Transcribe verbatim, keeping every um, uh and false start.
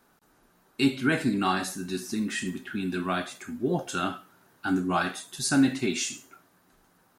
It recognized the distinction between the right to water and the right to sanitation.